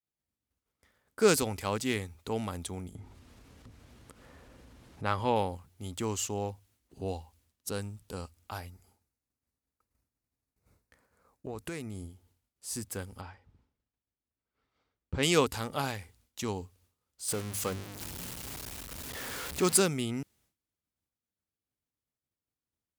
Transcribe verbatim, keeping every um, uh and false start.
各种条件都满足你，然后你就说我真的爱你，我对你是真爱。朋友谈爱就生分，就证明